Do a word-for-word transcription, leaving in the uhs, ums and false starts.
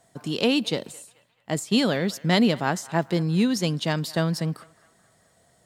with the ages. As healers, many of us have been using gemstones and